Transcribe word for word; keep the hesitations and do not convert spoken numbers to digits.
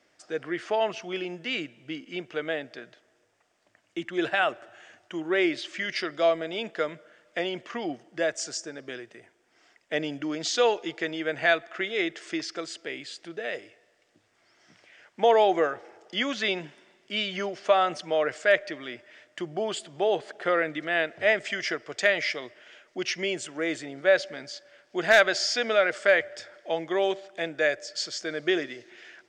that reforms will indeed be implemented. It will help to raise future government income and improve debt sustainability. And in doing so, it can even help create fiscal space today. Moreover, using E U funds more effectively to boost both current demand and future potential, which means raising investments, would have a similar effect on growth and debt sustainability,